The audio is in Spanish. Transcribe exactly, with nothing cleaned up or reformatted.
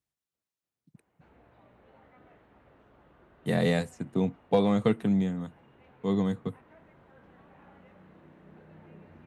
Ya, ya, se estuvo un poco mejor que el mío, nomás. Un poco mejor.